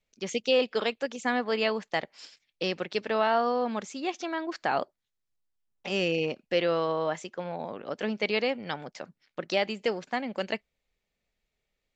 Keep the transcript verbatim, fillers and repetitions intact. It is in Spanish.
Yo sé que el correcto quizá me podría gustar, eh, porque he probado morcillas que me han gustado, eh, pero así como otros interiores, no mucho. ¿Por qué a ti te gustan? ¿Encuentras?